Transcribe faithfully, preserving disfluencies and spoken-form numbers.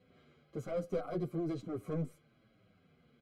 Das heißt, der alte fünfundsechzig null fünf